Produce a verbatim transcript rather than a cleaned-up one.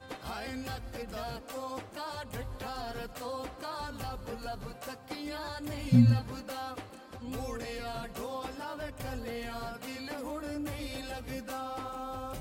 हाय नक दा कोका डठार तोका लब लब तकिया नहीं लभदा मुड़िया ढोला वे कलिया दिल हुण नहीं लगदा।